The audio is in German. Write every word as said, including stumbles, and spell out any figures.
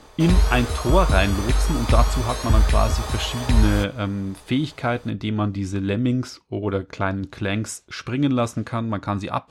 in ein Tor reinlotsen und dazu hat man dann quasi verschiedene ähm, Fähigkeiten, indem man diese Lemmings oder kleinen Clanks springen lassen kann. Man kann sie ab